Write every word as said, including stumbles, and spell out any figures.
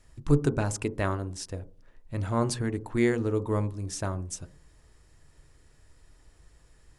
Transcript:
He put the basket down on the step, and Hans heard a queer little grumbling sound inside.